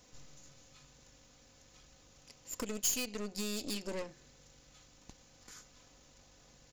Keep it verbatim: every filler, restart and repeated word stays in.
включи другие игры